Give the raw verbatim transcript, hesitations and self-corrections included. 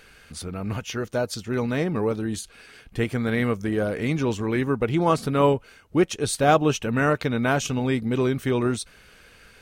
And I'm not sure if that's his real name or whether he's taken the name of the uh, Angels reliever, but he wants to know which established American and National League middle infielders